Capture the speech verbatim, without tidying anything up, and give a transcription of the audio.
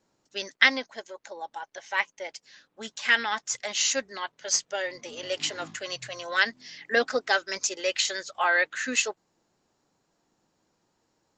been unequivocal about the fact that we cannot and should not postpone the election of twenty twenty-one. Local government elections are a crucial